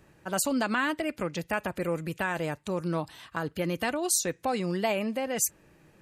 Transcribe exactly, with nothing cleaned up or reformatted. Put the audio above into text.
La sonda madre progettata per orbitare attorno al pianeta rosso e poi un lander